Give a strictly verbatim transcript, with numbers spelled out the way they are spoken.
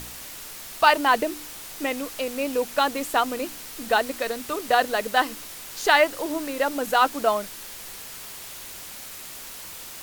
ਪਰ ਮੈਡਮ, ਮੈਨੂੰ ਇੰਨੇ ਲੋਕਾਂ ਦੇ ਸਾਹਮਣੇ ਗੱਲ ਕਰਨ ਤੋਂ ਡਰ ਲੱਗਦਾ ਹੈ। ਸ਼ਾਇਦ ਉਹ ਮੇਰਾ ਮਜ਼ਾਕ ਉਡਾਉਣ।